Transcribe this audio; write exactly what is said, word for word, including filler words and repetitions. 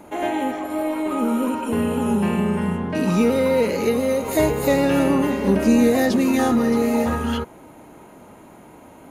Yeah, o que és minha mulher.